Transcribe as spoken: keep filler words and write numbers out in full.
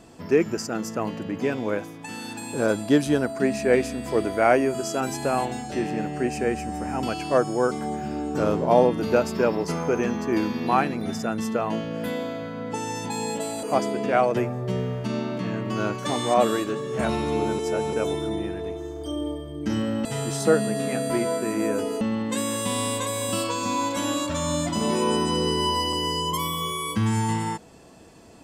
dig the sunstone to begin with. Uh, gives you an appreciation for the value of the sunstone, gives you an appreciation for how much hard work uh, all of the Dust Devils put into mining the sunstone. Hospitality and the camaraderie that happens within such Devil community. You certainly can't beat the uh,